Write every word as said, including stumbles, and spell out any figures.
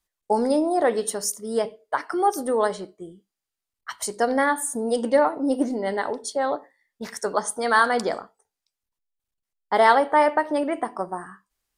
Umění rodičovství je tak moc důležitý a přitom nás nikdo nikdy nenaučil, jak to vlastně máme dělat. Realita je pak někdy taková,